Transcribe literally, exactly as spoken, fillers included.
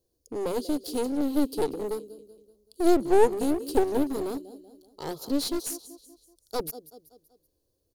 میں یہ کھیل نہیں کھیلوں گا۔ یہ بورڈ گیم کھیلنے والا آخری شخص اب